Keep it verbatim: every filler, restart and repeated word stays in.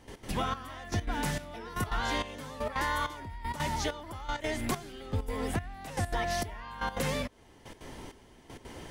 Watch, watching around, but your heart is blue. It's like shouting.